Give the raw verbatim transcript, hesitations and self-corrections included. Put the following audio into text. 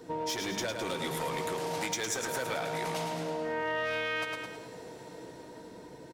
Sceneggiato radiofonico di Cesare Ferrario.